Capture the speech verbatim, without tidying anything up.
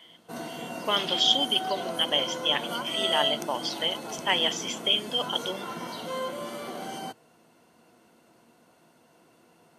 Quando sudi come una bestia in fila alle poste, stai assistendo ad un